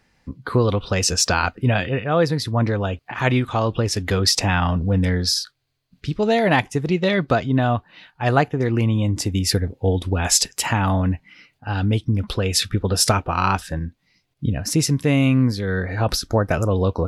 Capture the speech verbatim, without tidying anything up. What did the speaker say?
cool little place to stop. You know, it, it always makes you wonder, like, how do you call a place a ghost town when there's people there and activity there? But, you know, I like that they're leaning into the sort of Old West town, uh, making a place for people to stop off and, you know, see some things or help support that little local